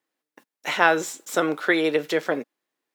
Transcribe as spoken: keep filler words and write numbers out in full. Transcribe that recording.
has some creative different